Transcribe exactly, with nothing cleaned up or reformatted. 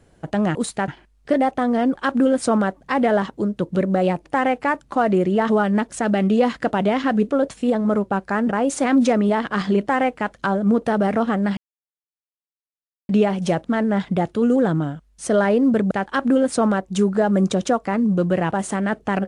Tengah Ustaz, kedatangan Abdul Somad adalah untuk berbayat tarekat Qadiriyah wa Naqsabandiyah kepada Habib Lutfi yang merupakan Rais Jamiah ahli tarekat Al-Mutabarohanah Diyah Jatmanah Datul Ulama. Selain berbayat, Abdul Somad juga mencocokkan beberapa sanad tar